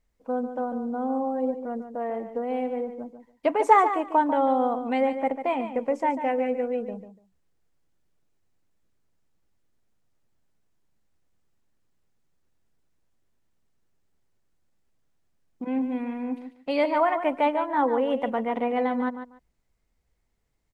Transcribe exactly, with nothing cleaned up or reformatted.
pronto no, y de pronto llueve. de pronto- Yo pensaba que cuando me desperté, yo pensaba que había llovido. Ujú. Y yo dije, bueno, que caiga una agüita para que riegue la mano.